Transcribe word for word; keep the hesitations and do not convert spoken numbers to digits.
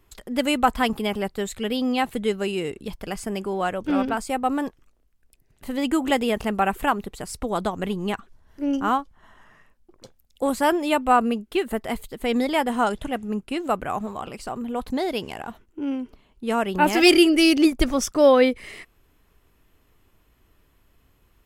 det var ju bara tanken egentligen att du skulle ringa, för du var ju jätteledsen igår och bla bla bla. Mm. Så jag bara, men för vi googlade egentligen bara fram typ så här, spådam, ringa. Mm. Ja. Och sen jag bara, men gud, för, att efter, för Emilia hade högtalare, men gud vad bra hon var liksom. Låt mig ringa då. Mm. Jag ringer. Alltså vi ringde ju lite på skoj.